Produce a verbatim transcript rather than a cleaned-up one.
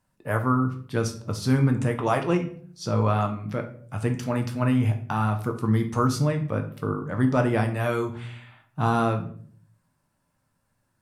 ever just assume and take lightly. So, um, but I think twenty twenty, uh, for, for me personally, but for everybody I know, uh,